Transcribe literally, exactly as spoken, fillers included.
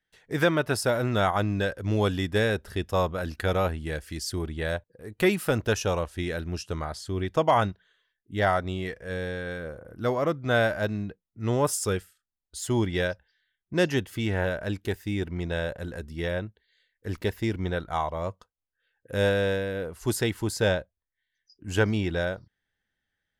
إذا ما تساءلنا عن مولدات خطاب الكراهية في سوريا، كيف انتشر في المجتمع السوري؟ طبعا يعني آه، لو أردنا أن نوصف سوريا نجد فيها الكثير من الأديان، الكثير من الأعراق، آه، فسيفساء جميلة،